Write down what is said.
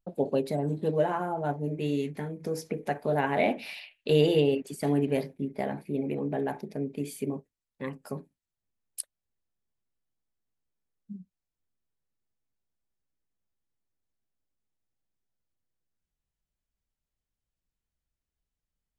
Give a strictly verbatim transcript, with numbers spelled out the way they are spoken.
Dopo poi c'era l'amico che volava, quindi tanto spettacolare e ci siamo divertite alla fine, abbiamo ballato tantissimo. Ecco.